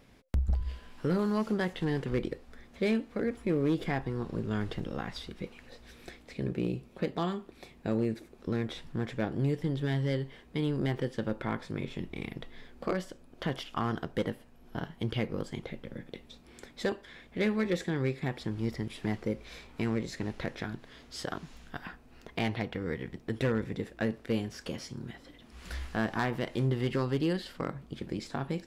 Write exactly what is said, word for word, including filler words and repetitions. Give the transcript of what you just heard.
Hello and welcome back to another video. Today we're going to be recapping what we learned in the last few videos. It's going to be quite long. Uh, we've learned much about Newton's method, many methods of approximation, and of course touched on a bit of uh, integrals and antiderivatives. So today we're just going to recap some Newton's method, and we're just going to touch on some uh, antiderivative derivative advanced guessing method. Uh, I have individual videos for each of these topics,